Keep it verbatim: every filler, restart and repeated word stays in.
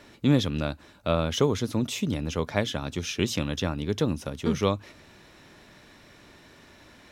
因为什么呢？呃，首尔市从去年的时候开始啊，就实行了这样的一个政策，就是说。